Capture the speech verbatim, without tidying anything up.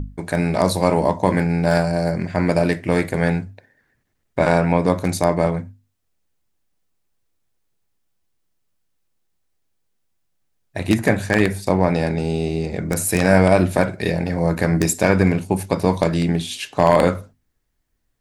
وكان أصغر وأقوى من آه، محمد علي كلاي كمان. فالموضوع كان صعب أوي. أكيد كان خايف طبعا يعني، بس هنا بقى الفرق يعني هو كان بيستخدم الخوف كطاقة، دي مش كعائق.